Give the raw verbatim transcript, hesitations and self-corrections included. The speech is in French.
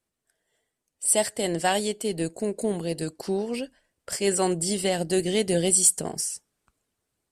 Certaines variétés de concombres et de courges présentent divers degrés de résistance.